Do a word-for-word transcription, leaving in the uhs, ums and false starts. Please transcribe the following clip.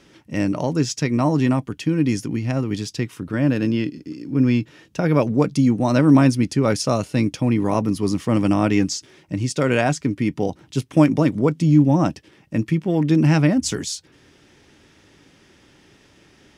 and all this technology and opportunities that we have that we just take for granted. And you, when we talk about what do you want, that reminds me too, I saw a thing, Tony Robbins was in front of an audience and he started asking people just point blank, what do you want? And people didn't have answers.